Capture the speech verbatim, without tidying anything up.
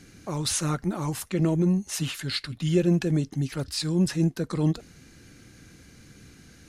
Aussagen aufgenommen, sich für Studierende mit Migrationshintergrund